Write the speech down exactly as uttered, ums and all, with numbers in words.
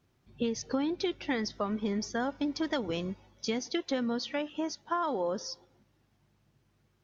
He's going to transform himself into the wind just to demonstrate his powers.